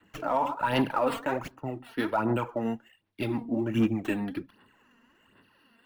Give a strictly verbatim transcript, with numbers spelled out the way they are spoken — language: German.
auch ein Ausgangspunkt für Wanderungen im umliegenden Gebiet.